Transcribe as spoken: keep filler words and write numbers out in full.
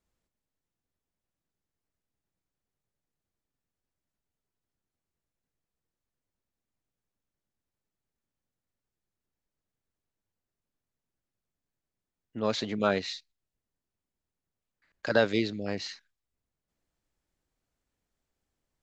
Nossa, demais. Cada vez mais.